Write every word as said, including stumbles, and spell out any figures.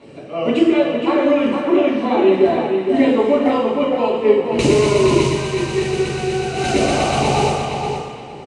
Uh, but you got, but you got really, really proud of you guys. You guys are one hell of a football team.